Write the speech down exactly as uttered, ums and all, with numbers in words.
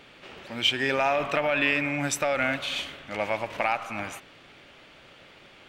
Quando eu cheguei lá, eu trabalhei num restaurante, eu lavava prato no restaurante.